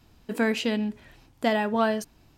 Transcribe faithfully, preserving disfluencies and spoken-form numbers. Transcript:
the version that I was.